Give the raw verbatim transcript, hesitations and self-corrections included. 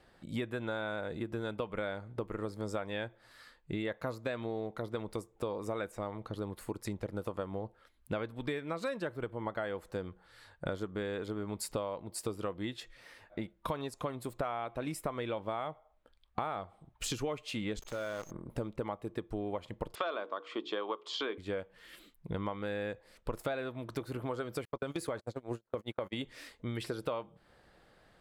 jedyne, jedyne dobre, dobre rozwiązanie. I ja każdemu, każdemu to, to zalecam, każdemu twórcy internetowemu. Nawet buduję narzędzia, które pomagają w tym, żeby, żeby móc to, móc to zrobić. I koniec końców ta, ta lista mailowa, a w przyszłości jeszcze te, tematy typu właśnie portfele, tak, w świecie web trzy, gdzie mamy portfele, do których możemy coś potem wysłać naszemu użytkownikowi. Myślę, że to